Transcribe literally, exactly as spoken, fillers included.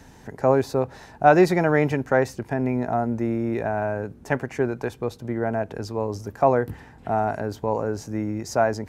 different colors. So uh, these are going to range in price depending on the uh, temperature that they're supposed to be run at, as well as the color, uh, as well as the size and